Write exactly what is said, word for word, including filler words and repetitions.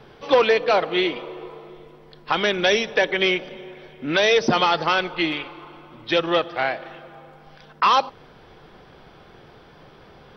को लेकर भी हमें नई तकनीक, नए समाधान की जरूरत है। आप